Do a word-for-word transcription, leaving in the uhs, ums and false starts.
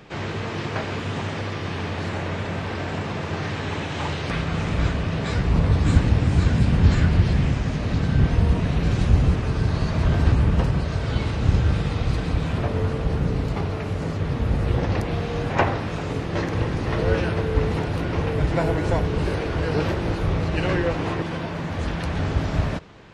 You know you're